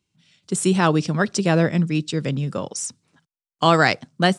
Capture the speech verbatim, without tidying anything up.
to see how we can work together and reach your venue goals. All right, let's